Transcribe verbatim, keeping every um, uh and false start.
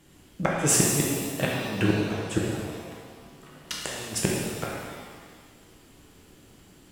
Back to Sydney and do what you want.